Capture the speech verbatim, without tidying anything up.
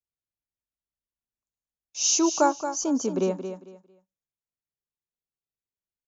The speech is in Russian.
щука в сентябре